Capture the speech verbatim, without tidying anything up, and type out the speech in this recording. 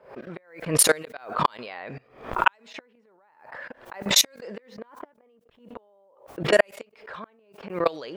very concerned about Kanye. I'm sure he's a wreck. I'm sure that there's not that many people that I think Kanye can relate